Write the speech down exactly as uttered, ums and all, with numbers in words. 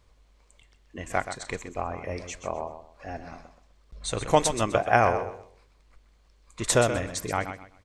and in fact it's given by h bar n. So the quantum number L determines the